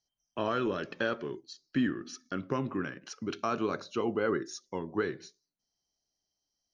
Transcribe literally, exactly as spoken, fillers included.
I like apples, pears, and pomegranates, but I don't like strawberries or grapes.